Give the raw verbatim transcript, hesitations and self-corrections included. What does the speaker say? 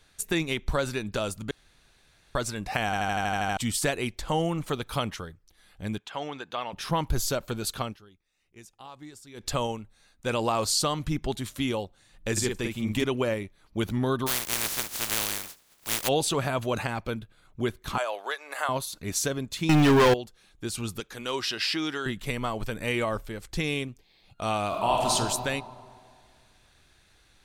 thing a president does, the biggest president has to set a tone for the country. And the tone that Donald Trump has set for this country is obviously a tone that allows some people to feel as if they can get away with murdering innocent civilians. We also have what happened with Kyle Rittenhouse, a seventeen-year-old. This was the Kenosha shooter. He came out with an A R fifteen. Uh, officers thank